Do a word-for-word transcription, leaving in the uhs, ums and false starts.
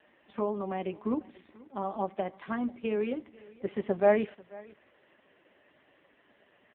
pastoral nomadic groups uh, of that time period. This is a very